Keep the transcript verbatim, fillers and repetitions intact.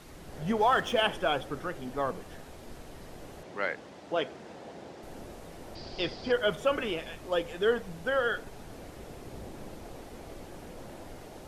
you are chastised for drinking garbage. Right. Like, if if somebody, like, there, there,